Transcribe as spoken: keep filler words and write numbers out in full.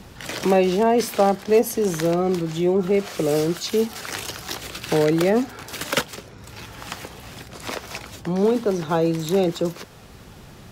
mas já está precisando de um replante. Olha, muitas raízes, gente. Eu